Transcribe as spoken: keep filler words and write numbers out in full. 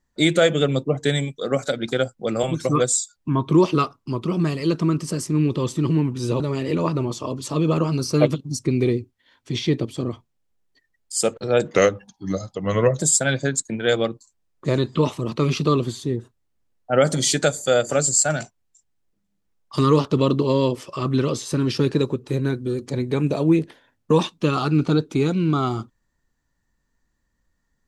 ايه طيب غير مطروح تاني ممكن- رحت قبل كده ولا هو بص مطروح بقى، بس؟ مطروح لا، مطروح مع العيله تمن تسع سنين متواصلين، هم ما بيزهقوا، مع العيله واحده مع صحابي، صحابي بقى رحنا السنه اللي طب فاتت اسكندريه في الشتاء بصراحه. الس- طب لا، طب انا رحت السنه اللي فاتت اسكندريه برضه. كانت تحفه. رحتها في الشتاء ولا في الصيف؟ انا رحت في الشتاء في في راس السنه. انا رحت برضو اه في- قبل رأس السنه بشويه كده كنت هناك، ب- كانت جامده قوي. رحت قعدنا ثلاث ايام.